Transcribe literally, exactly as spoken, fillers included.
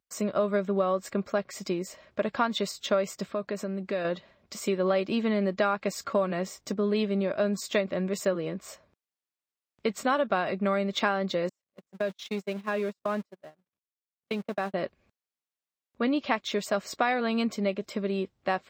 over the world's complexities, but a conscious choice to focus on the good, to see the light even in the darkest corners, to believe in your own strength and resilience. It's not about ignoring the challenges, it's about choosing how you respond to them. Think about it. When you catch yourself spiraling into negativity that